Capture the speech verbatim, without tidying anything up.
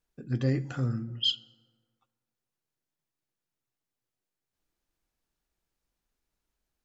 at the date poems.